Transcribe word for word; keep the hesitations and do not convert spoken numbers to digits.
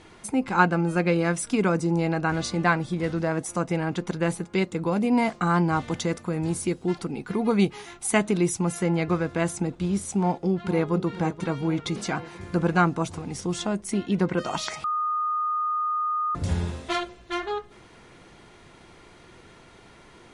Adam Zagajevski rođen je na današnji dan hiljadu devetsto četrdeset pete. godine, a na početku emisije Kulturni krugovi setili smo se njegove pesme Pismo u prevodu Petra Vujčića. Dobar dan, poštovani slušalci, i dobrodošli.